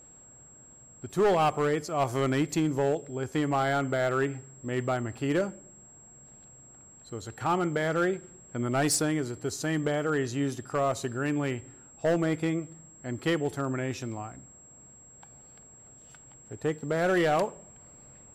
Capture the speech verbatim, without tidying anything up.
The tool operates off of an eighteen volt lithium-ion battery made by Makita. So it's a common battery, and the nice thing is that this same battery is used across a Greenlee hole making and cable termination line. If I take the battery out,